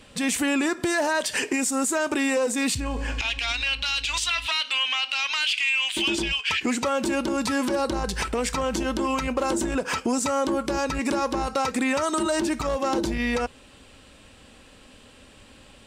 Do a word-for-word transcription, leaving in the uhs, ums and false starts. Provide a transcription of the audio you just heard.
Diz Felipe Ret, isso sempre existiu. A caneta de um safado mata mais que um fuzil. E os bandidos de verdade tão escondidos em Brasília, usando terno e gravata, criando lei de covardia.